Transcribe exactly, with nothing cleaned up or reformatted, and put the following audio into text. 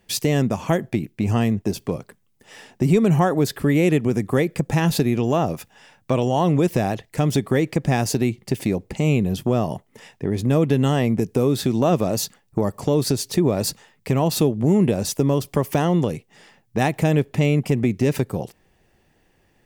understand the heartbeat behind this book. The human heart was created with a great capacity to love, but along with that comes a great capacity to feel pain as well. There is no denying that those who love us, who are closest to us, can also wound us the most profoundly. That kind of pain can be difficult.